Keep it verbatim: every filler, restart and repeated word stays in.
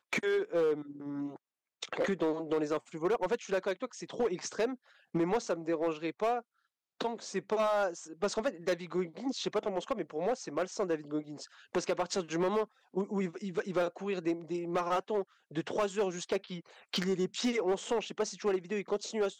que euh, que dans, dans les influx voleurs. En fait, je suis d'accord avec toi que c'est trop extrême, mais moi, ça me dérangerait pas tant que c'est pas... Parce qu'en fait, David Goggins, je sais pas t'en penses quoi, mais pour moi, c'est malsain, David Goggins. Parce qu'à partir du moment où, où il, il, va, il va courir des, des marathons de trois heures jusqu'à qu'il, qu'il ait les pieds en sang, je sais pas si tu vois les vidéos, il continue à,